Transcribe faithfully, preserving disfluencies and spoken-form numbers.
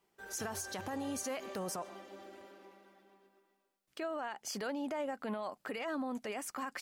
スラスジャパニーズへどうぞ。今日はシドニー大学のクレアモント靖子博